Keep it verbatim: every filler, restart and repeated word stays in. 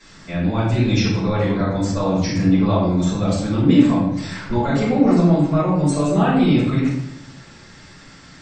Ну, отдельно еще поговорим, как он стал чуть ли не главным государственным мифом. Но каким образом он в народном сознании, в коллективе